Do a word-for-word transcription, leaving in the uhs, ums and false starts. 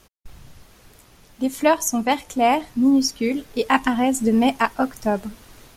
Les fleurs sont vert clair, minuscules et apparaissent de mai à octobre.